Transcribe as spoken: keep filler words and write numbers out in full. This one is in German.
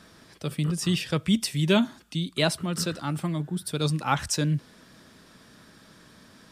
Da findet sich Rapid wieder, die erstmals seit Anfang August zweitausendachtzehn